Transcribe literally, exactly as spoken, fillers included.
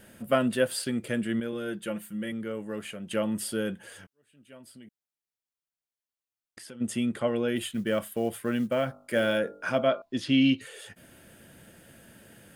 Van Jefferson, Kendre Miller, Jonathan Mingo, Roschon Johnson. Roschon Johnson, seventeen correlation, would be our fourth running back. Uh, how about, is he